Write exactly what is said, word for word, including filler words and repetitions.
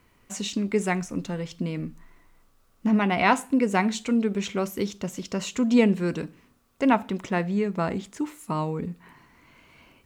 klassischen Gesangsunterricht nehmen. Nach meiner ersten Gesangsstunde beschloss ich, dass ich das studieren würde, denn auf dem Klavier war ich zu faul.